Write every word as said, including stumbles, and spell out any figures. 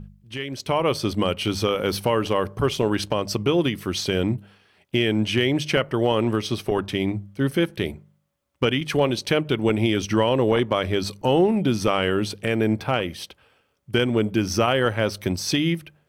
James taught us as much as uh, as far as our personal responsibility for sin in James chapter one, verses fourteen through fifteen. But each one is tempted when he is drawn away by his own desires and enticed. Then when desire has conceived,